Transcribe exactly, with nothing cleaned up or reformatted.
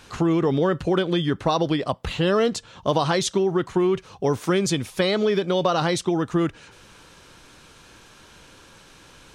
recruit, or more importantly, you're probably a parent of a high school recruit or friends and family that know about a high school recruit.